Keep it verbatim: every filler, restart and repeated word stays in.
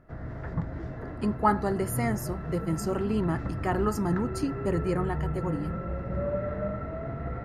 En cuanto al descenso, Defensor Lima y Carlos Manucci perdieron la categoría.